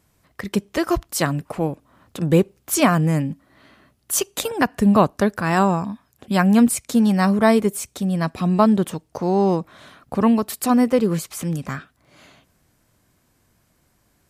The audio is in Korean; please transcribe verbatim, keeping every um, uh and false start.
그렇게 뜨겁지 않고 좀 맵지 않은 치킨 같은 거 어떨까요? 양념치킨이나 후라이드 치킨이나 반반도 좋고 그런 거 추천해드리고 싶습니다.